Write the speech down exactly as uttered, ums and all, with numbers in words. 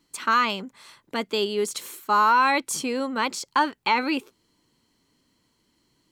time, but they used far too much of everything.